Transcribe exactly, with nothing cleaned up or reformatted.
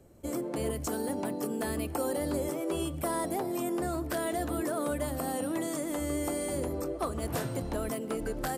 பேர சொல்ல மட்டும்தானே குரலு நீ காதல் என்னும் கடவுளோட அருளு உன தொட்டு தொடங்குது